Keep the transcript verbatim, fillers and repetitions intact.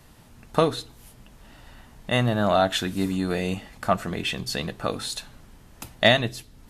post. And then it'll actually give you a confirmation saying to post. And it's